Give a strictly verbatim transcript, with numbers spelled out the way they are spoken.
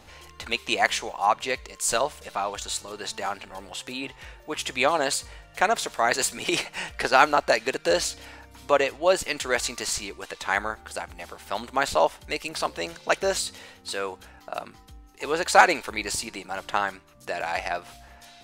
To make the actual object itself, if I was to slow this down to normal speed, which to be honest, kind of surprises me because I'm not that good at this, but it was interesting to see it with a timer because I've never filmed myself making something like this. So um, it was exciting for me to see the amount of time that I have